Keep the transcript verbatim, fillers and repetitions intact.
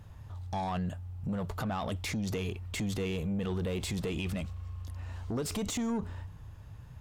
on when it'll come out like Tuesday, Tuesday middle of the day, Tuesday evening. Let's get to